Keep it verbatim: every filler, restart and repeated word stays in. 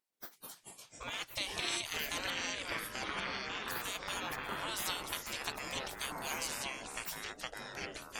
Mate hii angalau imefungwa. Tulipe mpuruzo katika kipindi cha kwanza.